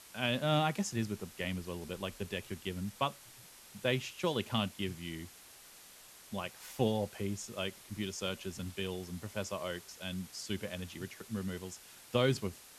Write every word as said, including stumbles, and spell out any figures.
Uh, uh, I guess it is with the game as well a little bit, like the deck you're given. But they surely can't give you like four piece like computer searches and bills and Professor Oaks and super energy ret- removals. Those were